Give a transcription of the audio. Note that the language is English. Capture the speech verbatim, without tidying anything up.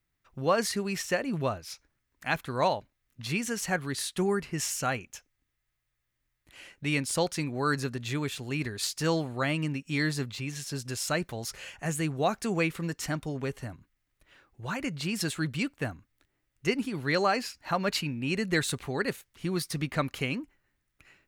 was who he said he was. After all, Jesus had restored his sight. The insulting words of the Jewish leaders still rang in the ears of Jesus' disciples as they walked away from the temple with him. Why did Jesus rebuke them? Didn't he realize how much he needed their support if he was to become king?